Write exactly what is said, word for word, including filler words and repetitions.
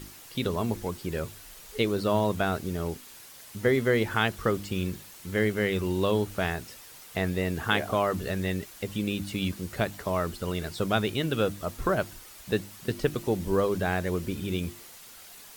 keto, long before keto, it was all about, you know, very, very high protein, very, very low fat, and then high yeah. carbs, and then if you need to, you can cut carbs to lean out. So by the end of a, a prep, the, the typical bro dieter would be eating